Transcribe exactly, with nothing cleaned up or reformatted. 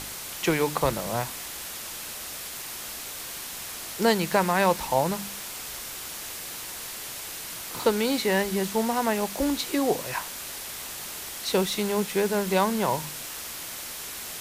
就有可能啊。那你干嘛要逃呢？很明显，野猪妈妈要攻击我呀。小犀牛觉得两鸟